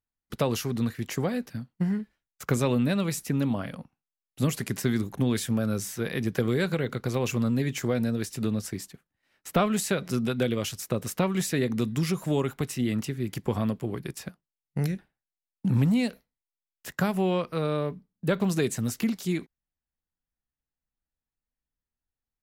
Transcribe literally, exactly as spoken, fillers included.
питали, що ви до них відчуваєте. Угу. Сказали, ненависті не маю. Знову ж таки, це відгукнулось у мене з Еді Тевеєгера, яка казала, що вона не відчуває ненависті до нацистів. Ставлюся, далі ваша цитата, ставлюся як до дуже хворих пацієнтів, які погано поводяться. Okay. Мені цікаво, як вам здається, наскільки